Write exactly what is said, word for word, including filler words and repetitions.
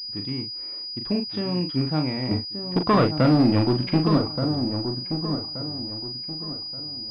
들이 이 통증 증상에 효과가 있다는 연구도 충분히 있다는 연구도 충분히 있다는 연구도 충분히 있다는